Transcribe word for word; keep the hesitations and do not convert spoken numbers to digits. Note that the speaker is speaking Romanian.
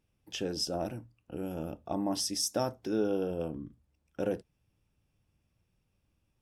Cezar. Am asistat